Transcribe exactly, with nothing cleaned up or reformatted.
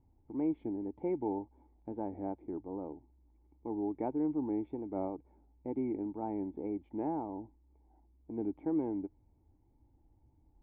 information in a table as I have here below, where we'll gather information about Eddie and Brian's age now, and then determine the